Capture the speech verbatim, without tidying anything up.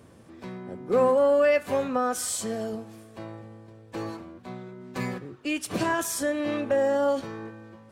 I grow away from myself. Each passing bell